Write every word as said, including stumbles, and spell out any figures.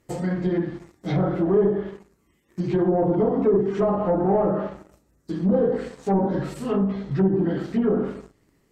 augmenter the weight. If you want to don't take flat or water, it makes for an excellent drinking experience.